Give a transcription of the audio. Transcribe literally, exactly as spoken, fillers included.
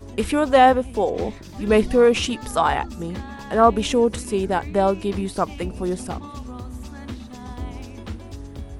If you're there before, you may throw a sheep's eye at me, and I'll be sure to see that they'll give you something for yourself.